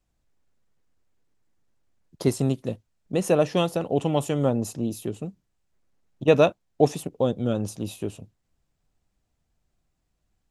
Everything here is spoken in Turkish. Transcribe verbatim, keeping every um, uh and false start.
Kesinlikle. Mesela şu an sen otomasyon mühendisliği istiyorsun ya da ofis mühendisliği istiyorsun.